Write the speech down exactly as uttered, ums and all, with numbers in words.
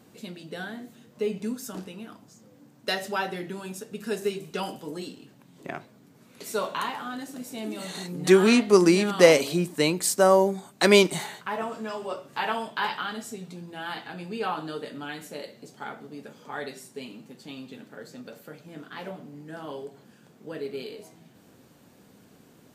can be done, they do something else. That's why they're doing so, because they don't believe. Yeah. So I honestly, Samuel, do not Do we believe know. that he thinks though? I mean, I don't know what I don't. I honestly do not. I mean, we all know that mindset is probably the hardest thing to change in a person, but for him, I don't know what it is.